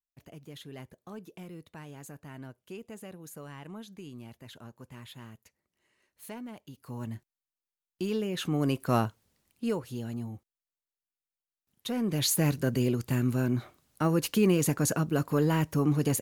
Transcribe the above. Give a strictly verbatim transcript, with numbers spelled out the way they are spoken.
Egyesület Adj erőt pályázatának kétezer-huszonhármas díjnyertes alkotását. Feme ikon. Illés Mónika, Jóhi anyu. Csendes szerda délután van. Ahogy kinézek az ablakon, látom, hogy az